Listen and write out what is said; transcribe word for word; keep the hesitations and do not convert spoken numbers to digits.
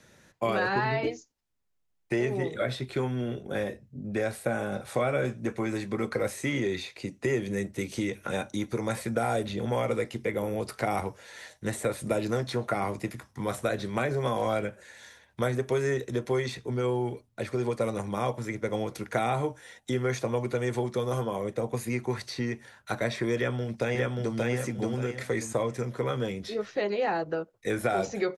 Olha, Mas, teve, eu hum, acho que um é, dessa, fora depois das burocracias que teve, né, de ter que ah, ir para uma cidade, uma hora daqui pegar um outro carro. Nessa cidade não tinha um carro, teve que ir para uma cidade mais uma hora. Mas depois, depois o meu, as coisas voltaram ao normal, consegui pegar um outro carro e o meu estômago também voltou ao normal. Então eu consegui curtir a cachoeira e a montanha, domingo e segunda, que foi sol tranquilamente. e o feriado? Exato. Conseguiu